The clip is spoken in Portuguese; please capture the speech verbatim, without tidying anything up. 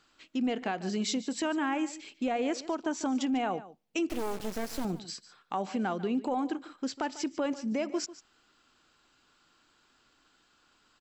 e mercados institucionais e a exportação de mel, entre outros assuntos. Ao final do encontro, os participantes degustaram